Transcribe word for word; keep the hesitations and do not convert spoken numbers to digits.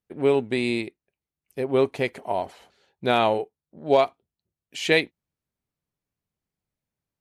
will be, it will kick off. Now, what shape